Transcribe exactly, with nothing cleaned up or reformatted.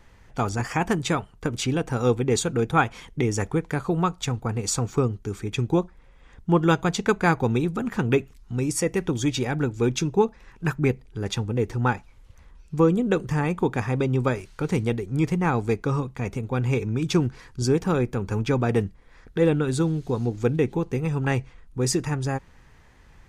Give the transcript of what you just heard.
tỏ ra khá thận trọng, thậm chí là thờ ơ với đề xuất đối thoại để giải quyết các khúc mắc trong quan hệ song phương từ phía Trung Quốc. Một loạt quan chức cấp cao của Mỹ vẫn khẳng định Mỹ sẽ tiếp tục duy trì áp lực với Trung Quốc, đặc biệt là trong vấn đề thương mại. Với những động thái của cả hai bên như vậy, có thể nhận định như thế nào về cơ hội cải thiện quan hệ Mỹ-Trung dưới thời Tổng thống Joe Biden? Đây là nội dung của mục vấn đề quốc tế ngày hôm nay với sự tham gia